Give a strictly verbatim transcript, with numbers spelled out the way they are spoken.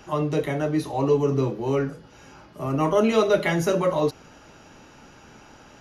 on the cannabis all over the world, uh, not only on the cancer but also